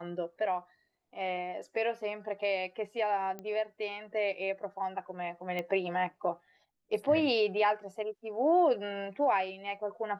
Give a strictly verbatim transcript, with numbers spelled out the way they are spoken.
però eh, spero sempre che, che sia divertente e profonda come, come le prime, ecco. E sì. Poi di altre serie tivù, mh, tu hai, ne hai qualcuna